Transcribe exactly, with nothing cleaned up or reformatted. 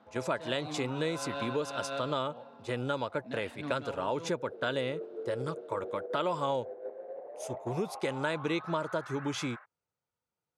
म्हज्या फाटल्यान Chennai city bus आसतना जेन्ना म्हाका ट्रॅफिकांत रावचें पडटालें तेन्ना कडकडटालों हांव. चुकूनच केन्नाय ब्रेक मारतात ह्यो बशी.